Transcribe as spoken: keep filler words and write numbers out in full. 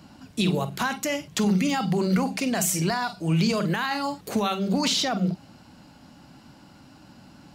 iwapate. Tumia bunduki na silaha ulio nayo kuangusha